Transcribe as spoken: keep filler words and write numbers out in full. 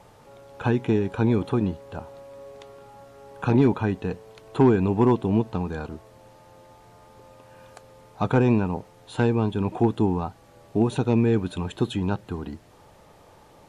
会計へ鍵を取りに行った。鍵を借りて塔へ登ろうと思ったのである。赤レンガの裁判所の高塔は大阪名物の一つになっており、